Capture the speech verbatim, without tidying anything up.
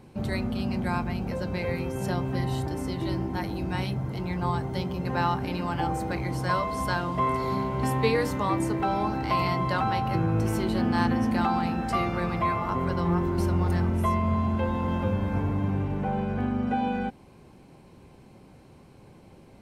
Drinking and driving is a very selfish decision that you make, and you're not thinking about anyone else but yourself. So just be responsible and don't make a decision that is going to ruin your life or the life of someone else.